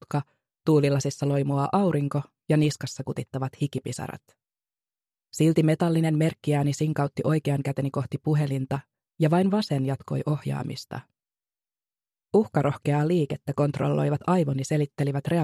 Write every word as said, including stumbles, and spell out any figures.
mutka, tuulilasissa loimua aurinko ja niskassa kutittavat hikipisarat. Silti metallinen merkkiääni sinkautti oikean käteni kohti puhelinta ja vain vasen jatkoi ohjaamista. Uhkarohkeaa liikettä kontrolloivat aivoni selittelivät reaktioita